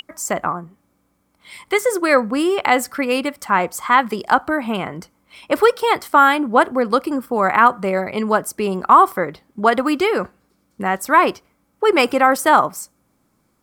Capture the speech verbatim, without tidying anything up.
set on. This is where we as creative types have the upper hand. If we can't find what we're looking for out there in what's being offered, what do we do? That's right, we make it ourselves.